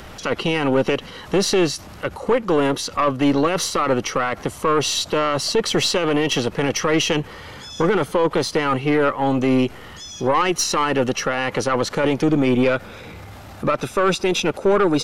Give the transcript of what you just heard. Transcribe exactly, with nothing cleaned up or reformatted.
I can with it. This is a quick glimpse of the left side of the track, the first uh, six or seven inches of penetration. We're going to focus down here on the right side of the track as I was cutting through the media. About the first inch and a quarter, we